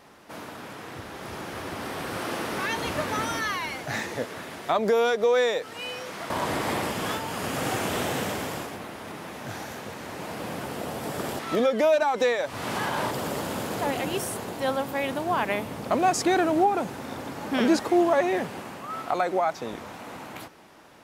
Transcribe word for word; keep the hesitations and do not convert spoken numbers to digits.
Riley, come on. I'm good. Go ahead. You look good out there. Sorry, are you still afraid of the water? I'm not scared of the water. Hmm. I'm just cool right here. I like watching you.